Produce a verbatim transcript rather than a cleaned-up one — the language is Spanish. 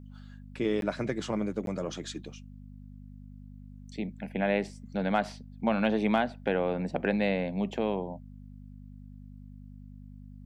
que la gente que solamente te cuenta los éxitos. Sí, al final es donde más, bueno, no sé si más, pero donde se aprende mucho